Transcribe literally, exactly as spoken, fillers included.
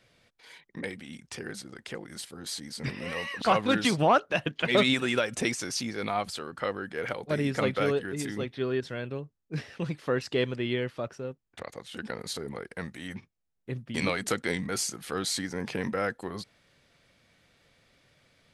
Maybe tears his Achilles first season. You know, why would you want that? Though? Maybe he like takes a season off to recover, get healthy. But he's like Juli- he's two. like Julius Randle, like first game of the year fucks up. I thought you were gonna say like Embiid. Embiid. You know, he took he missed the first season, came back was